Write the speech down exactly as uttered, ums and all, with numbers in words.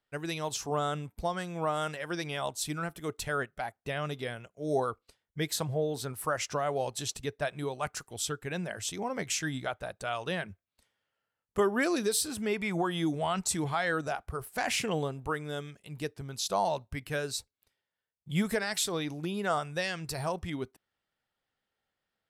everything else run, plumbing run, everything else. You don't have to go tear it back down again or make some holes in fresh drywall just to get that new electrical circuit in there. So you want to make sure you got that dialed in. But really, this is maybe where you want to hire that professional and bring them and get them installed, because you can actually lean on them to help you with.